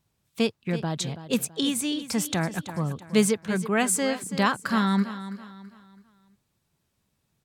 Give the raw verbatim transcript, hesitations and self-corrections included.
fit your budget. It's easy to start a quote. Visit progressive dot com.